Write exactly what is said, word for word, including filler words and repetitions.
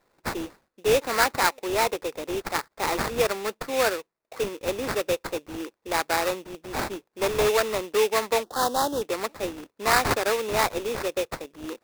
ce da ya kamata a koya daga gare ta. Ta'aziyar mutuwar Queen Elizabeth ta biyu. Labaran B B C. Lallai wannan dogon ban kwana ne da muka yi na sarauniya Elizabeth ta biyu.